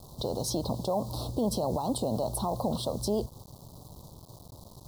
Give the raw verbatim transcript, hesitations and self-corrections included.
者的系统中，并且完全的操控手机。